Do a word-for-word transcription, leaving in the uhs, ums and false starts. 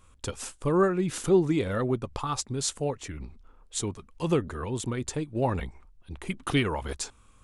to thoroughly fill the air with the past misfortune, so that other girls may take warning and keep clear of it.